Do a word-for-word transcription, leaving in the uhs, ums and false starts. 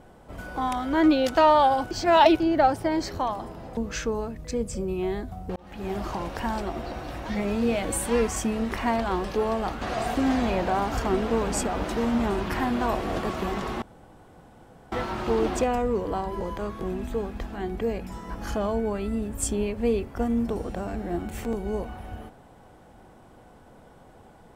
哦，那你到是吧？一到三十号。都说这几年我变好看了，人也自信开朗多了。村里的很多小姑娘看到我的变，都加入了我的工作团队，和我一起为更多的人服务。